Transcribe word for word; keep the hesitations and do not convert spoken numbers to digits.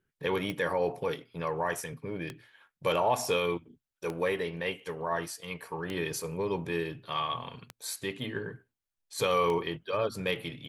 They would eat their whole plate, you know, rice included. But also the way they make the rice in Korea is a little bit um, stickier. So it does make it